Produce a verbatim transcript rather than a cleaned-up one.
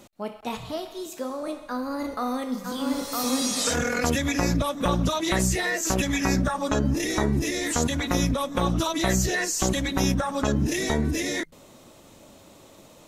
What the heck is going on on you? Skibidi dum dum dum, yes yes. Skibidi dum dum nim nim. Skibidi dum dum dum, yes yes. Skibidi dum dum nim nim.